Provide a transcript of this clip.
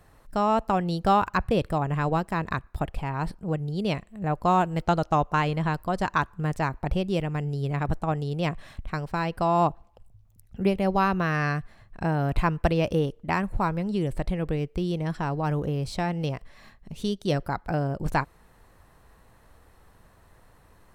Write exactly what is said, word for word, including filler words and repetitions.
ก็ตอนนี้ก็อัปเดตก่อนนะคะว่าการอัดพอดแคสต์วันนี้เนี่ยแล้วก็ในตอนต่อๆไปนะคะก็จะอัดมาจากประเทศเยอรมนีนะคะเพราะตอนนี้เนี่ยทางฝ่ายก็เรียกได้ว่ามาเอ่อทำปริญญาเอกด้านความยั่งยืน sustainability นะคะ valuation เนี่ยที่เกี่ยวกับเอ่ออุตสาห